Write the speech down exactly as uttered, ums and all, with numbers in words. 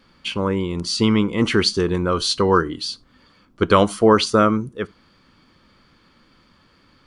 and seeming interested in those stories, but don't force them. If